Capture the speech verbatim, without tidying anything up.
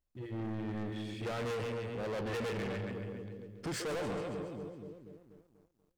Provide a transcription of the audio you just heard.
Ee, yani valla bilemedim. Tuş falan mı?